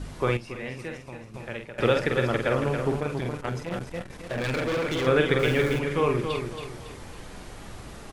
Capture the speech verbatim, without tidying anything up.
coincidencias con caricaturas que te marcaron un poco en tu infancia. También recuerdo que yo de pequeño vi mucho Lucha.